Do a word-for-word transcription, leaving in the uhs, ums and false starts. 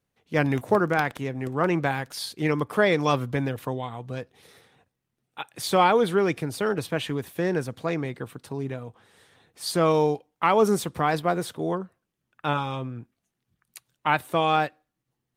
You got a new quarterback. You have new running backs. You know, McCray and Love have been there for a while, but so I was really concerned, especially with Finn as a playmaker for Toledo. So I wasn't surprised by the score. Um, I thought